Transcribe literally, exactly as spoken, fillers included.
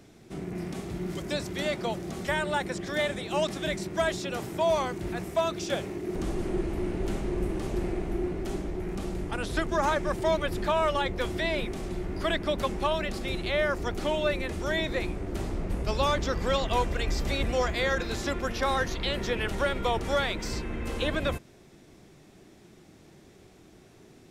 With this vehicle, Cadillac has created the ultimate expression of form and function. On a super high-performance car like the V, critical components need air for cooling and breathing. The larger grille openings feed more air to the supercharged engine and Brembo brakes. Even the